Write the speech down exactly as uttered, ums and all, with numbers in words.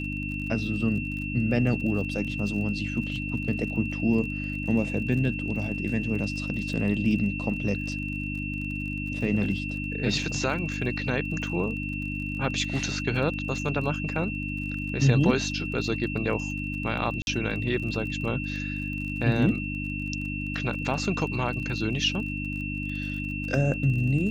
Also so ein Männerurlaub, sag ich mal so, wo man sich wirklich gut mit der Kultur nochmal verbindet oder halt eventuell das traditionelle Leben komplett verinnerlicht. Ich würde sagen, für eine Kneipentour habe ich Gutes gehört, was man da machen kann. Ist mhm. ja ein Boys-Trip, also geht man ja auch mal abends schön einheben, sag ich mal. Ähm, mhm. Warst du in Kopenhagen persönlich schon? Äh, nee.